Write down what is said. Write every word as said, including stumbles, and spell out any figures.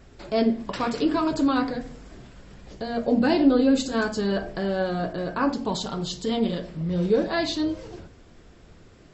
en aparte ingangen te maken. Uh, om beide milieustraten uh, uh, aan te passen aan de strengere milieueisen.